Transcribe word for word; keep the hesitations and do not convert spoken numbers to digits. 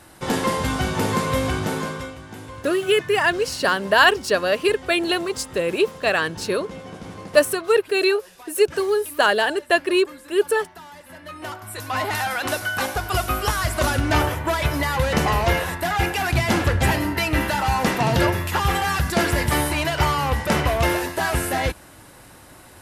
تُہۍ ییٚتہ امہ شاندار جوٲہِر پینڈلمٕچ تعریف کران چھِو، تصور کٔرِو ز تہنٛز سالانہٕ تقریب کۭژاہ